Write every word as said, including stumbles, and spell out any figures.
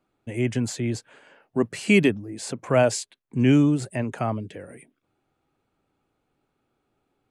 agencies repeatedly suppressed news and commentary.